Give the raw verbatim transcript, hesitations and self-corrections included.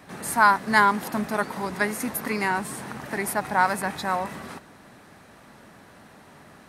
sa nám v tomto roku dvetisíctrinásť, ktorý sa práve začal,